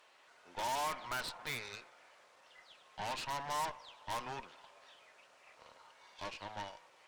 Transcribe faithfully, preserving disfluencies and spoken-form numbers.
God must be asama anur, asama